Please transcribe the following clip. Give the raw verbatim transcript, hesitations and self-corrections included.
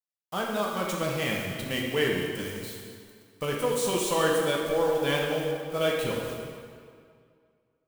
I'm not much of a hand to make way with things, but I felt so sorry for that poor old animal that I killed him.